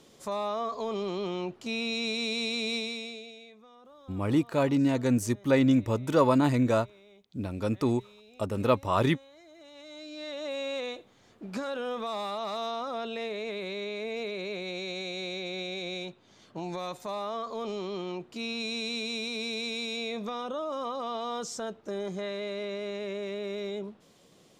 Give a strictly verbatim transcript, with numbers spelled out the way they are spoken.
ಮಳಿ ಕಾಡಿನ್ಯಾಗನ್ zip lining ಭದ್ರವನ ಹೆಂಗ ನಂಗಂತೂ ಅದಂದ್ರ ಭಾರಿ. ಘರ್ವಾಲೆ ವಫಾ ಉನ್ಕಿ ವರಾಸತ್ ಹೈ.